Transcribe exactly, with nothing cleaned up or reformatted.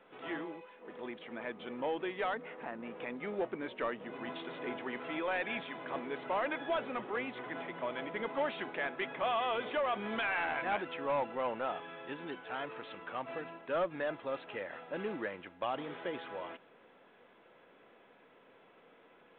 You pick the leaves from the hedge and mow the yard. Honey, can you open this jar? You've reached a stage where you feel at ease. You've come this far and it wasn't a breeze. You can take on anything, of course you can, because you're a man. Now that you're all grown up, isn't it time for some comfort? Dove Men Plus Care, a new range of body and face wash.